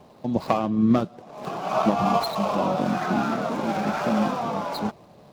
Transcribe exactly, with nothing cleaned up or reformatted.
محمد اللهم صل على محمد.